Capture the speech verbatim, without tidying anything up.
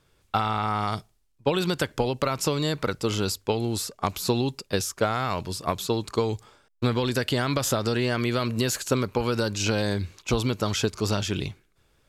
A boli sme tak polopracovne, pretože spolu s Absolut bodka es ká alebo s Absolutkou sme boli takí ambasádori a my vám dnes chceme povedať, že čo sme tam všetko zažili.